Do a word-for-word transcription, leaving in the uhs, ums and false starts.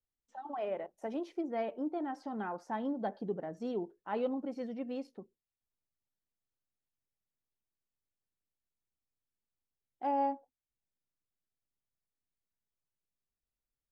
Então era, se a gente fizer internacional saindo daqui do Brasil, aí eu não preciso de visto. É,